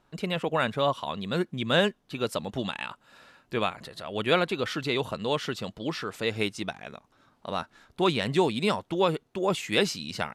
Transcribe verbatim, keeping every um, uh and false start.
天天说国产车好，你们你们这个怎么不买啊？对吧？这这，我觉得这个世界有很多事情不是非黑即白的，好吧？多研究，一定要多多学习一下。